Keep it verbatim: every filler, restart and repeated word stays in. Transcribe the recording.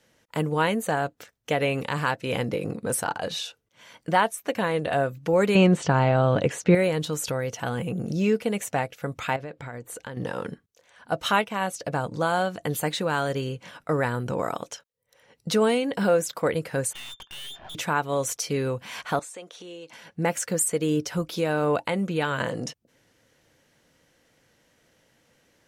and winds up getting a happy ending massage. That's the kind of Bourdain-style experiential storytelling you can expect from Private Parts Unknown, a podcast about love and sexuality around the world. Join host Courtney Kosa. He travels to Helsinki, Mexico City, Tokyo, and beyond.